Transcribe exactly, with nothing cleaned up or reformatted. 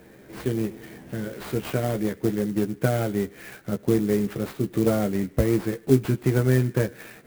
questioni eh, sociali, a quelle ambientali, a quelle infrastrutturali, il Paese oggettivamente